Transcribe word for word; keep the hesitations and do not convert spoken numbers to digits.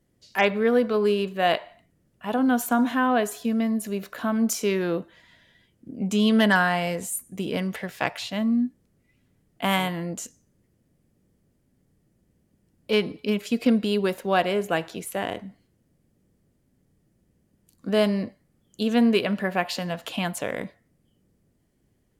I really believe that, I don't know, somehow as humans, we've come to demonize the imperfection. And it, if you can be with what is, like you said, then even the imperfection of cancer